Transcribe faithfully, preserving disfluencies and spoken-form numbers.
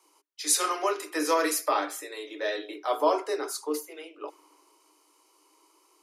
Ci sono molti tesori sparsi nei livelli, a volte nascosti nei blocchi.